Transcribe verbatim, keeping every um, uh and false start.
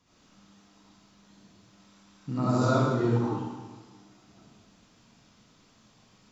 Назар Беркут.